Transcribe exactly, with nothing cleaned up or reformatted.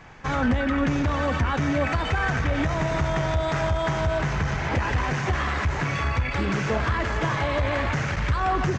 眠りの旅を捧げよう。やがった君と明日へ青く